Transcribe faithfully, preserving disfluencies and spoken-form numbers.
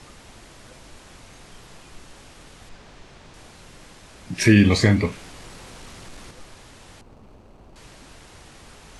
Sí, lo siento.